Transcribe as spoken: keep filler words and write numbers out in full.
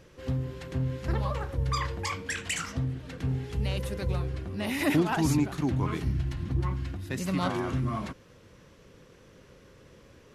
Neću da glumim. Ne, kulturni krugovi. Festival.